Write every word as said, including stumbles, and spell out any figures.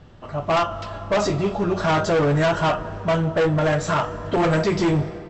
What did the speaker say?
ครับป้าว่าสิ่งที่คุณลูกค้าเจอเนี่ยครับมันเป็นแมลงสาบตัวนั้นจริงๆ